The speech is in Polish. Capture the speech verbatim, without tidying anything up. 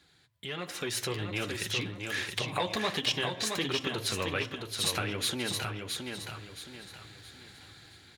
i ona Twojej strony nie odwiedzi, to automatycznie z tej grupy docelowej zostanie usunięta.